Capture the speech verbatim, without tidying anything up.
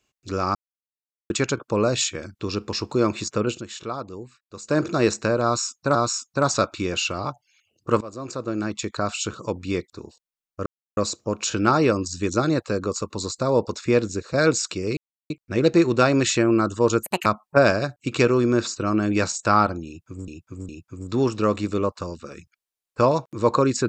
Dla wycieczek po lesie, którzy poszukują historycznych śladów, dostępna jest teraz tras, trasa piesza prowadząca do najciekawszych obiektów. Rozpoczynając zwiedzanie tego, co pozostało po twierdzy helskiej, najlepiej udajmy się na dworzec K P i kierujmy w stronę Jastarni, wzdłuż drogi wylotowej. To w okolicy